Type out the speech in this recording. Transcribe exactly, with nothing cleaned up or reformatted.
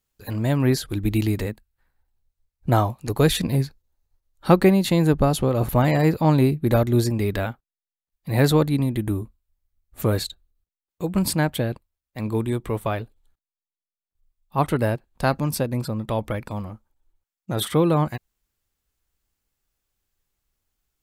and memories will be deleted. Now, the question is, how can you change the password of My Eyes Only without losing data? And here's what you need to do. First, open Snapchat and go to your profile. After that, tap on Settings on the top right corner. Now scroll down and